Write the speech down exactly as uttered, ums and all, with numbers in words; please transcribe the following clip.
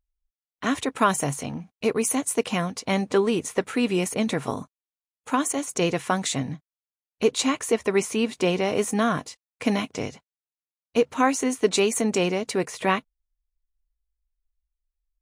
After processing, it resets the count and deletes the previous interval. Process data function. It checks if the received data is not connected. It parses the JSON data to extract